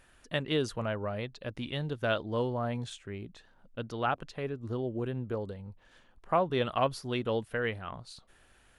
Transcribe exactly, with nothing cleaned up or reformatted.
and is when I write, at the end of that low-lying street, a dilapidated little wooden building, probably an obsolete old ferry house.